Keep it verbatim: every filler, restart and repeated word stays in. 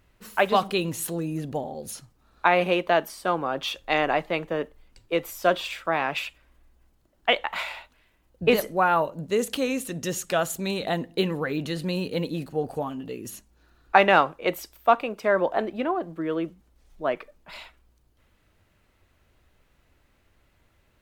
I just, fucking sleazeballs. I hate that so much, and I think that it's such trash. I, it's, Th- wow, this case disgusts me and enrages me in equal quantities. I know, it's fucking terrible. And you know what really, like...